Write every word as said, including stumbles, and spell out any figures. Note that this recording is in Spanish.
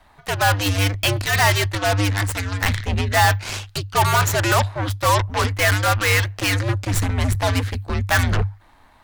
te va bien, en qué horario te va bien hacer una actividad y cómo hacerlo justo volteando a ver qué es lo que se me está dificultando.